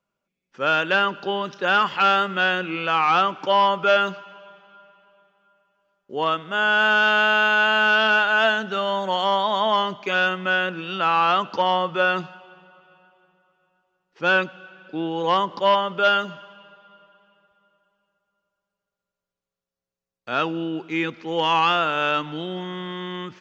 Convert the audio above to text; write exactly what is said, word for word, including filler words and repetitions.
فلا اقتحم العقبة وما أدراك ما العقبة فك رقبة أو إطعام